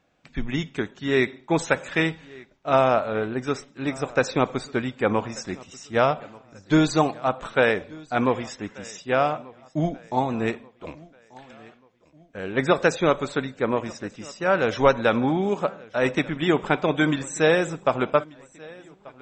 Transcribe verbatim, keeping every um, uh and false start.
public qui est consacré à euh, l'exhortation apostolique à Amoris Laetitia. Deux ans après Amoris Laetitia, où en est-on? L'exhortation apostolique à Amoris Laetitia, la joie de l'amour, a été publiée au printemps deux mille seize par le pape